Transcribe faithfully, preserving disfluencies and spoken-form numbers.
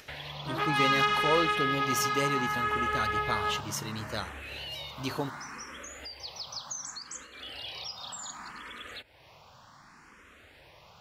in cui viene accolto il mio desiderio di tranquillità, di pace, di serenità, di comprensione.